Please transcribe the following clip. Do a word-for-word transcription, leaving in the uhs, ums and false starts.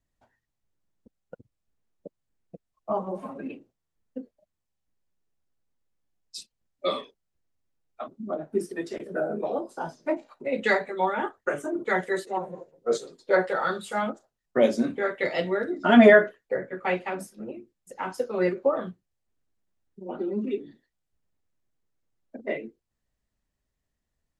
Oh. Oh. Who's going to take the roll? Okay, Director Mora, present. Director Small, present. Director Armstrong, present. Director Edwards, I'm here. Director Kwiatkowski is absent, but we have a quorum. Okay.